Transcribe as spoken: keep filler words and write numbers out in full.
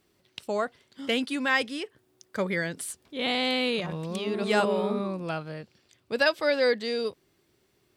Four. Thank you, Maggie. Coherence. Yay. Oh, beautiful. Yep. Love it. Without further ado,